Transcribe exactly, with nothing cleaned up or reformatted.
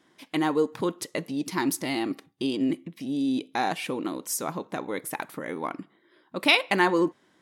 And I will put the timestamp in the uh, show notes. So I hope that works out for everyone. Okay, and I will